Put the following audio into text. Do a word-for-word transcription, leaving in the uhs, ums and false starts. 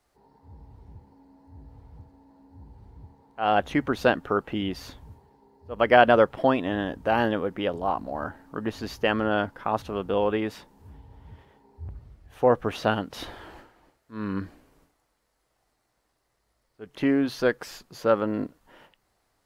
Uh, two percent per piece. So if I got another point in it, then it would be a lot more. Reduces stamina, cost of abilities. four percent. Hmm. So two, six, seven,